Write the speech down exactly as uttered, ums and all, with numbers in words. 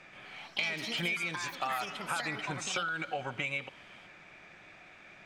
and Canadians uh, having concern over being able